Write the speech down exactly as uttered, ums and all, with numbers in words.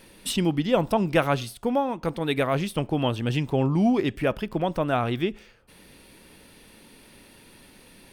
Immobilier en tant que garagiste. Comment, quand on est garagiste, on commence? J'imagine qu'on loue et puis après, comment t'en es arrivé?